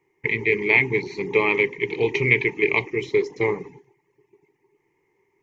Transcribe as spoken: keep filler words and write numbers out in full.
In Indian language as a dialect, it alternatively occurs as term.